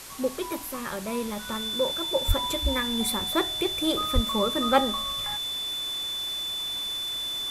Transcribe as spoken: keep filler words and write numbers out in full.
Mục đích đặt ra ở đây là toàn bộ các bộ phận chức năng như sản xuất, tiếp thị, phân phối vân vân.